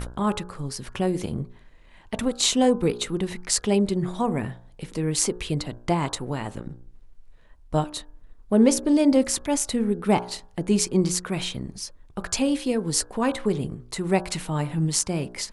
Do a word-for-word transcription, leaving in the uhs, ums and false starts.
articles of clothing, at which Slowbridge would have exclaimed in horror if the recipient had dared to wear them. But when Miss Belinda expressed her regret at these indiscretions, Octavia was quite willing to rectify her mistakes